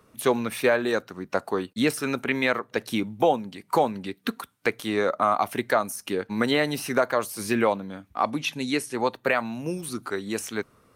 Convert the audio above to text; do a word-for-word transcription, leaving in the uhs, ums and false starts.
темно-фиолетовый такой. Если, например, такие бонги, конги, тук, такие а, африканские, мне они всегда кажутся зелеными. Обычно, если вот прям музыка, если